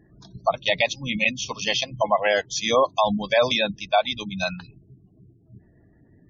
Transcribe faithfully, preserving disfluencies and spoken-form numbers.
perquè aquests moviments sorgeixen com a reacció al model identitari dominant.